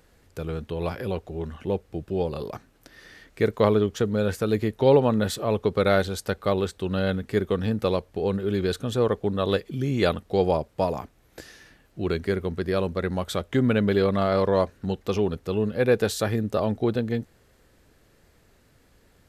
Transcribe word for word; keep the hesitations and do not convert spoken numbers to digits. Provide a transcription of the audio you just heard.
Tällöin tuolla elokuun loppupuolella. Kirkkohallituksen mielestä liki kolmannes alkuperäisestä kallistuneen kirkon hintalappu on Ylivieskan seurakunnalle liian kova pala. Uuden kirkon piti alun perin maksaa kymmenen miljoonaa euroa, mutta suunnittelun edetessä hinta on kuitenkin